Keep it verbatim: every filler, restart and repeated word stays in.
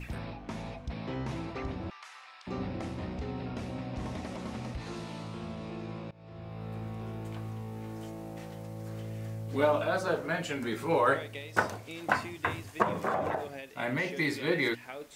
Well, as I've mentioned before, right, guys, in today's video, I'm going to go ahead and I make these videos how